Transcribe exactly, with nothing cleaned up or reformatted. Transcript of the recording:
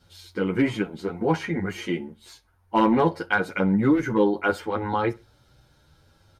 televisions and washing machines are not as unusual as one might